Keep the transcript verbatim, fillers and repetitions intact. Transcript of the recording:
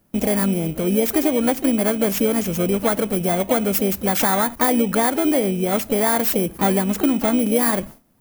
entrenamiento, y es que según las primeras versiones Osorio fue atropellado cuando se desplazaba al lugar donde debía hospedarse. Hablamos con un familiar